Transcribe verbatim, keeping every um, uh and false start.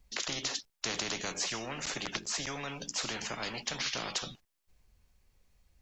Mitglied der Delegation für die Beziehungen zu den Vereinigten Staaten.